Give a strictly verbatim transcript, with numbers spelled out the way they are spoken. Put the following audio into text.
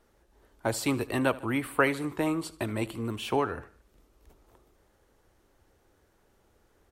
I seem to end up rephrasing things and making them shorter.